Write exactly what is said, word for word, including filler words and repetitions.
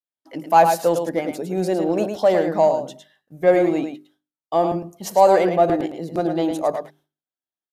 and five steals per game. So he was an elite player in college, very elite. Um, his father and mother, his mother's names are